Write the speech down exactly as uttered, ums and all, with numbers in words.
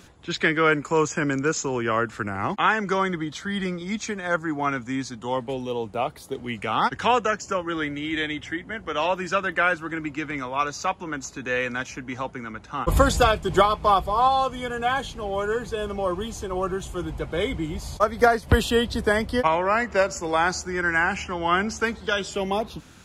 Just gonna go ahead and close him in this little yard for now. I am going to be treating each and every one of these adorable little ducks that we got. The call ducks don't really need any treatment, but all these other guys, we're gonna be giving a lot of supplements today, and that should be helping them a ton. But first I have to drop off all the international orders and the more recent orders for the, the babies. Love you guys, appreciate you, thank you. All right, that's the last of the international ones. Thank you guys so much.